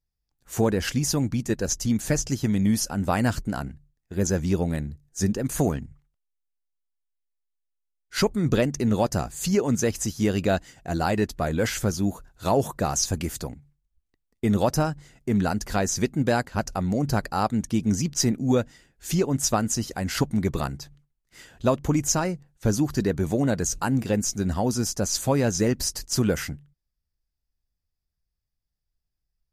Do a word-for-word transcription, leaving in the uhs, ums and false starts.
Vor der Schließung bietet das Team festliche Menüs an Weihnachten an. Reservierungen sind empfohlen. Schuppen brennt in Rotta. vierundsechzigjähriger erleidet bei Löschversuch Rauchgasvergiftung. In Rotta im Landkreis Wittenberg hat am Montagabend gegen siebzehn Uhr vierundzwanzig ein Schuppen gebrannt. Laut Polizei versuchte der Bewohner des angrenzenden Hauses, das Feuer selbst zu löschen.